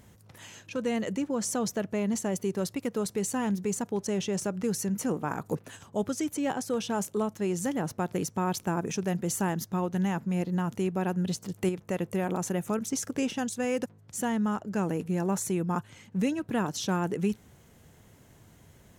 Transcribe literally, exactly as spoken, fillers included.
Šodien divos savstarpēji nesaistītos piketos pie Saeimas bija sapulcējušies ap divsimt cilvēku. Opozīcijā esošās Latvijas zaļās partijas pārstāvji šodien pie Saeimas pauda neapmierinātību ar administratīvi teritoriālās reformas izskatīšanas veidu Saeimā galīgajā lasījumā. Viņu prāt šādi